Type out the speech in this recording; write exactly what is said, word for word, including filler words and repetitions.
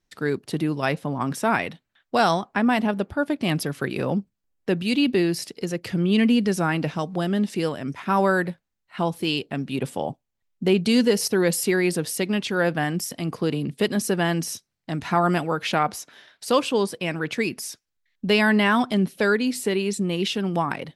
group to do life alongside? Well, I might have the perfect answer for you. The Beauty Boost is a community designed to help women feel empowered, healthy, and beautiful. They do this through a series of signature events, including fitness events, empowerment workshops, socials, and retreats. They are now in thirty cities nationwide,